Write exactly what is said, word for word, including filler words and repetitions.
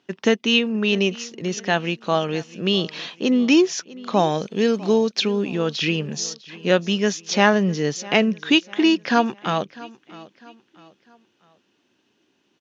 thirty minutes discovery call with me. In this call, we'll go through your dreams, your biggest challenges, and quickly come out